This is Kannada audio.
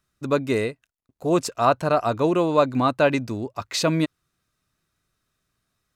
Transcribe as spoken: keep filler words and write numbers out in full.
ಬಗ್ಗೆ ಕೋಚ್ ಆ ಥರ ಅಗೌರವವಾಗ್ ಮಾತಾಡಿದ್ದು ಅಕ್ಷಮ್ಯ.